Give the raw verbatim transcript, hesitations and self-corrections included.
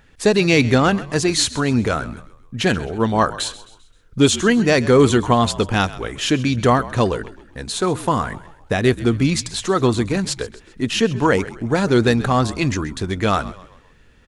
Setting a gun as a spring gun. General remarks. The string that goes across the pathway should be dark colored and so fine that if the beast struggles against it, it should break rather than cause injury to the gun.